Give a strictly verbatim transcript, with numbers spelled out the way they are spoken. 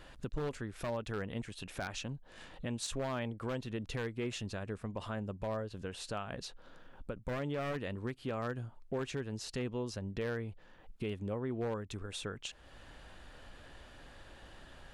The poultry followed her in interested fashion, and swine grunted interrogations at her from behind the bars of their sties. But barnyard and rickyard, orchard and stables and dairy gave no reward to her search.